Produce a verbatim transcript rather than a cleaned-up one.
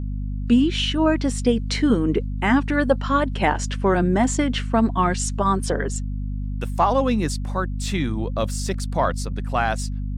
Be sure to stay tuned after the podcast for a message from our sponsors. The following is part two of six parts of the class